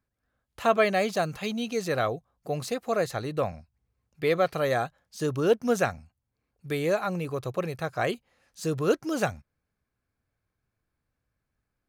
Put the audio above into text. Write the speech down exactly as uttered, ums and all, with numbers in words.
थाबायनाय जानथायनि गेजेराव गंसे फरायसालि दं, बे बाथ्राया जोबोद मोजां। बेयो आंनि गथ'फोरनि थाखाय जोबोद मोजां।